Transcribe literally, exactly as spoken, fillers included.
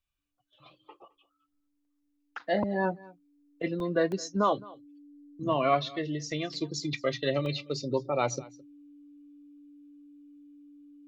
É, ele não deve ser. Não, não, eu acho que ele sem açúcar, assim, tipo, acho que ele é realmente, tipo assim, do Pará.